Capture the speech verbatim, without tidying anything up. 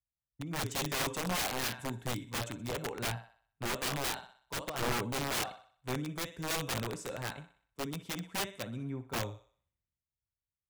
những người chiến đấu chống lại nạn phù thủy và chủ nghĩa bộ lạc. Nói tóm lại, có toàn bộ nhân loại với những vết thương và nỗi sợ hãi, với những khiếm khuyết và những nhu cầu.